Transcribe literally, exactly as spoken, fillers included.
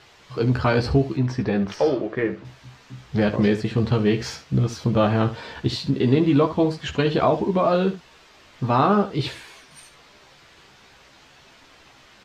im Kreis Hochinzidenz. Oh, okay. Wertmäßig unterwegs. Das von daher, ich nehme die Lockerungsgespräche auch überall wahr. Ich